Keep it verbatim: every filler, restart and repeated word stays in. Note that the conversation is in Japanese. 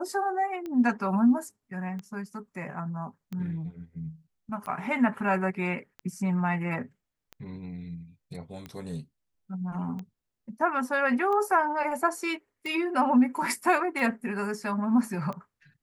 しょうがないんだと思いますよね。そういう人って、あの、ううんうんん。うん。なんか変なプライドだけ一人前で、うん。いや、本当に。あの、多分それはりょうさんが優しいっていうのを見越した上でやってると私は思いますよ。